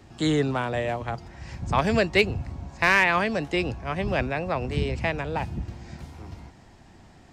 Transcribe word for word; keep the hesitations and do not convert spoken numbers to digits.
กินมาแล้วครับสอนให้เหมือนจริงใช่เอาให้เหมือนจริงเอาให้เหมือนทั้งสองทีแค่นั้นแหละ